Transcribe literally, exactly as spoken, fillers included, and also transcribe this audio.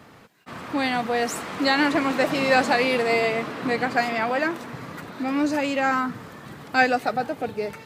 Bueno, pues ya nos hemos decidido a salir de, de casa de mi abuela. Vamos a ir a, a ver los zapatos porque